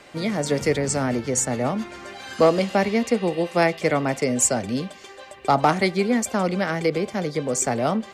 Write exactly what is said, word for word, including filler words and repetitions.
حضرت رضا علیه السلام با محوریت حقوق و کرامت انسانی و بهره‌گیری از تعالیم اهل بیت علیهم السلام